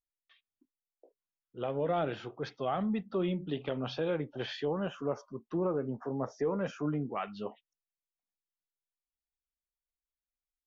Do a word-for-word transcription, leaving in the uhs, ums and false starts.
Lavorare su questo ambito implica una seria riflessione sulla struttura dell'informazione e sul linguaggio.